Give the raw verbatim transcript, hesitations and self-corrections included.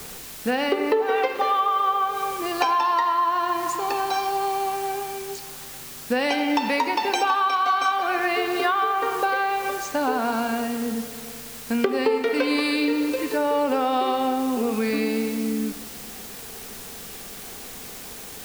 There among the islands, they begin to bower in yon side, and they think it all away.